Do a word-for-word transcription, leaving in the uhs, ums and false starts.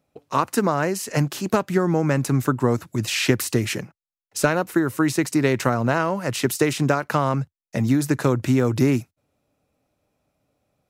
Optimize and keep up your momentum for growth with ShipStation. Sign up for your free sixty-day trial now at ship station dot com and use the code P O D.